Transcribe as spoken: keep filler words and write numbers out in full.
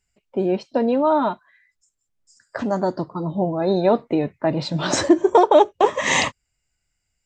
っていう人には、カナダとかの方がいいよって言ったりします。